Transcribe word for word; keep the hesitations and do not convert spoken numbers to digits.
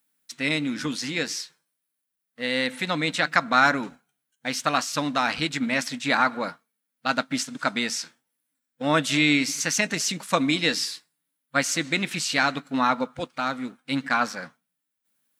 Estênio, Josias, é, finalmente acabaram a instalação da rede mestre de água lá da pista do Cabeça, onde sessenta e cinco famílias vai ser beneficiado com água potável em casa.